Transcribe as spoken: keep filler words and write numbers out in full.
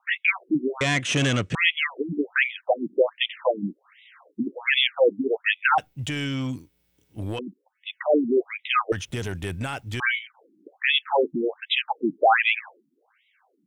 action and a do what did or did not do.